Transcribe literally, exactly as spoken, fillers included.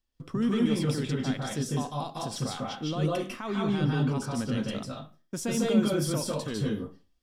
Proving your security practices are up to scratch, like how you handle customer data. The same goes with S O C two.